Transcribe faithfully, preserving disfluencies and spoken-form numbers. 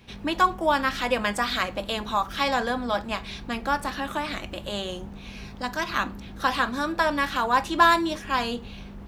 ไม่ต้องกลัวนะคะเดี๋ยวมันจะหายไปเองพอไข้เราเริ่มลดเนี่ยมันก็จะค่อยๆหายไปเองแล้วก็ถามขอถามเพิ่มเติมนะคะว่าที่บ้านมีใคร